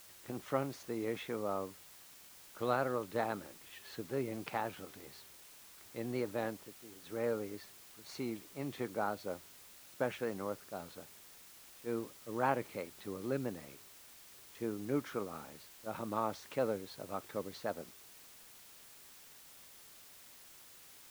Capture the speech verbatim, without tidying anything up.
confronts the issue of collateral damage, civilian casualties, in the event that the Israelis proceed into Gaza, especially North Gaza, to eradicate, to eliminate, to neutralize the Hamas killers of October seventh.